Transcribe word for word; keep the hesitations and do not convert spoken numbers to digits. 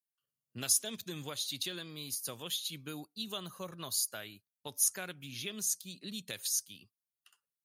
Następnym właścicielem miejscowości był Iwan Hornostaj, podskarbi ziemski litewski.